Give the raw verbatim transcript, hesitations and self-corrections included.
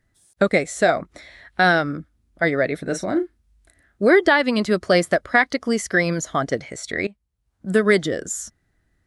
Okay, so, um, are you ready for this one? We're diving into a place that practically screams haunted history. The Ridges.